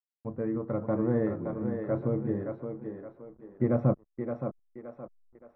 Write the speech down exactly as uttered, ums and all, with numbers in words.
como te digo, tratar de, en caso de que quieras, quieras, quieras, quieras